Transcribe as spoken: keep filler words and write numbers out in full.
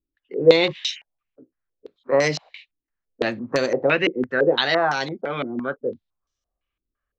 ماشي، ماشي. ده أنت أنت بادئ أنت بادئ عليّا عنيف أوي عامةً.